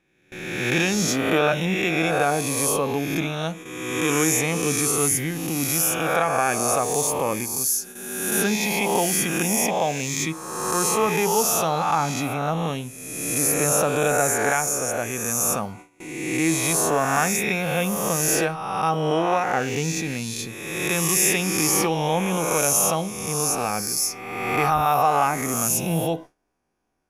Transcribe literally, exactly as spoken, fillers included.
pela integridade de sua doutrina, pelo exemplo de suas virtudes e trabalhos apostólicos. Santificou-se principalmente por sua devoção à Divina Mãe, dispensadora das graças da redenção. Desde sua mais tenra infância, amou-a ardentemente, tendo sempre seu nome no coração e nos lábios. Derramava lágrimas, invocando